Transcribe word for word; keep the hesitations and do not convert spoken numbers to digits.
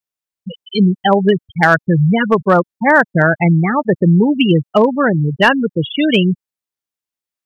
in Elvis' character never broke character, and now that the movie is over and they're done with the shooting,